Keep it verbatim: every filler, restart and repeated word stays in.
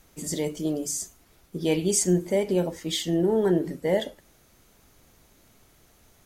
di tezlatin-is, gar yisental iɣef icennu anebdar